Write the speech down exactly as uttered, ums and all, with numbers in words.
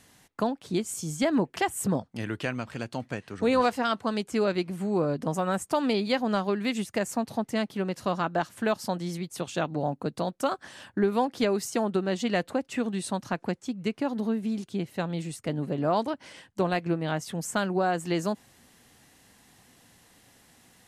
Caen qui est sixième au classement. Et le calme après la tempête aujourd'hui. Oui, on va faire un point météo avec vous euh, dans un instant. Mais hier, on a relevé jusqu'à cent trente et un kilomètres heure à Barfleur, cent dix-huit sur Cherbourg-en-Cotentin. Le vent qui a aussi endommagé la toiture du centre aquatique d'Équeurdreville qui est fermé jusqu'à nouvel ordre. Dans l'agglomération saint-loise, les